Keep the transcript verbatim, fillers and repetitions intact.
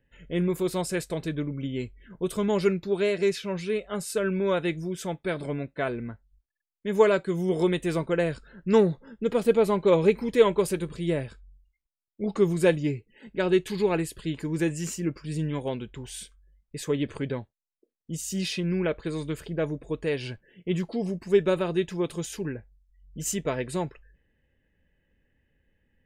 et il me faut sans cesse tenter de l'oublier. Autrement, je ne pourrais réchanger un seul mot avec vous sans perdre mon calme. Mais voilà que vous vous remettez en colère. Non, ne partez pas encore, écoutez encore cette prière. Où que vous alliez, gardez toujours à l'esprit que vous êtes ici le plus ignorant de tous, et soyez prudent. Ici, chez nous, la présence de Frida vous protège, et du coup, vous pouvez bavarder tout votre saoul. Ici, par exemple,